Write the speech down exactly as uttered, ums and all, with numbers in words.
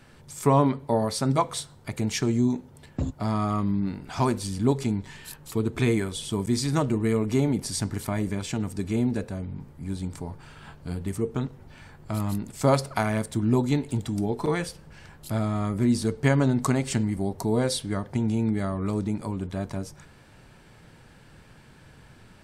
From our sandbox, I can show you um, how it is looking for the players. So this is not the real game, it's a simplified version of the game that I'm using for uh, development. Um, first, I have to log in into WalkOS. Uh, there is a permanent connection with WalkOS. We are pinging, we are loading all the data.